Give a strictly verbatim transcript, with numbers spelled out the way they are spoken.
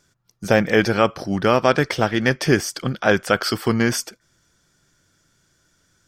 Sein älterer Bruder war der Klarinettist und Altsaxophonist